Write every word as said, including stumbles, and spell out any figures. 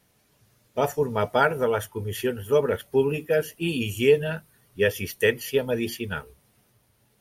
Va formar part de les comissions d'Obres Públiques i Higiene i Assistència Medicinal.